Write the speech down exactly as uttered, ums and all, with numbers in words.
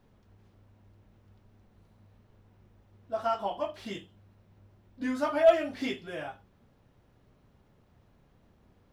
ราคาของก็ผิดดีลซัพพลายเออร์ยังผิดเลยอะ